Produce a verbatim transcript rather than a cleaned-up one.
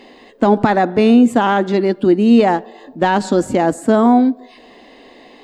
Então, parabéns à diretoria da associação.